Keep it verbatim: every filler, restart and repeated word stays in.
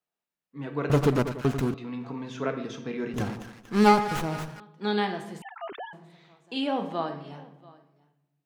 Mi ha guardato dal volto di un'incommensurabile superiorità. No, tesoro, non è la stessa cosa. Io ho voglia.